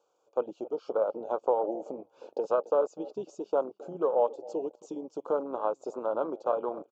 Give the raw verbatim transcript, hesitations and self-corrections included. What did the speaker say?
körperliche Beschwerden hervorrufen. Deshalb sei es wichtig, sich an kühle Orte zurückziehen zu können, heißt es in einer Mitteilung.